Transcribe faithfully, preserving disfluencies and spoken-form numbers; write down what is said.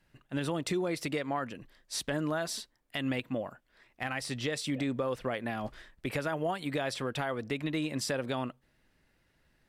And there's only two ways to get margin: spend less and make more. And I suggest you yeah. do both right now, because I want you guys to retire with dignity instead of going,